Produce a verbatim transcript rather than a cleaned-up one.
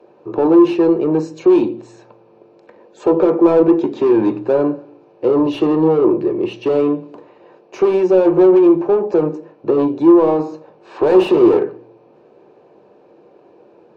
Pollution in the streets. Sokaklardaki kirlilikten endişeleniyorum demiş Jane. Trees are very important. They give us fresh air.